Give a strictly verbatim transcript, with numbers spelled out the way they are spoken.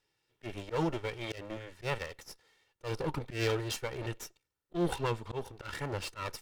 periode waarin jij nu werkt, dat het ook een periode is waarin het ongelooflijk hoog op de agenda staat